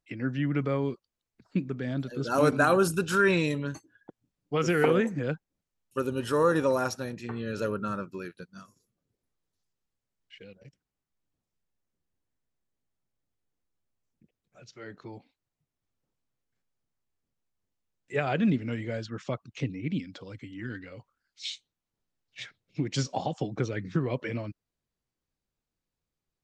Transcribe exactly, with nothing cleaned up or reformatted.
interviewed about the band at this that point? Was, that was the dream. Was it really? For, yeah. For the majority of the last nineteen years, I would not have believed it. No. Should I? That's very cool. Yeah, I didn't even know you guys were fucking Canadian until like a year ago, which is awful because I grew up in on.